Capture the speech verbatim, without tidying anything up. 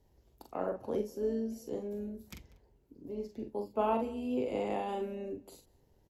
are places in these people's body, and